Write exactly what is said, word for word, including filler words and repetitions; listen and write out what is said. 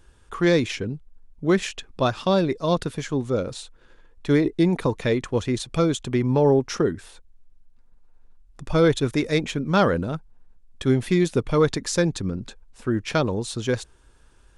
Creation wished by highly artificial verse to inculcate what he supposed to be moral truth. The poet of the Ancient Mariner to infuse the poetic sentiment through channels suggest